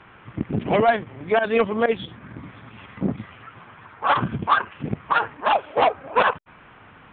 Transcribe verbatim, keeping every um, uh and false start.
All right, we got the information.